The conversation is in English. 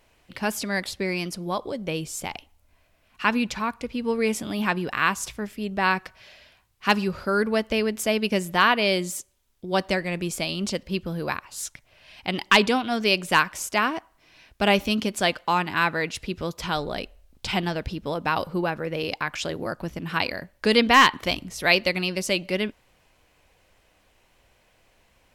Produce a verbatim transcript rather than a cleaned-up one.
customer experience, what would they say? Have you talked to people recently? Have you asked for feedback? Have you heard what they would say? Because that is what they're going to be saying to the people who ask. And I don't know the exact stat, but I think it's like on average, people tell like ten other people about whoever they actually work with and hire. Good and bad things, right? They're going to either say good and